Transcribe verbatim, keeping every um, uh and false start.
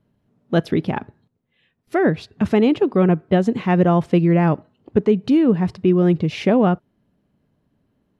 Let's recap. First, a financial grown-up doesn't have it all figured out, but they do have to be willing to show up,